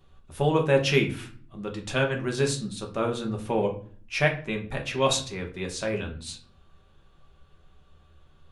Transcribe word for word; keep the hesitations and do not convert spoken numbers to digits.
The fall of their chief and the determined resistance of those in the fort checked the impetuosity of the assailants.